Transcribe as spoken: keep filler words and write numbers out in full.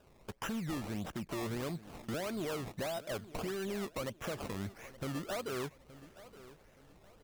Two visions before him. One was that of tyranny and oppression, and the other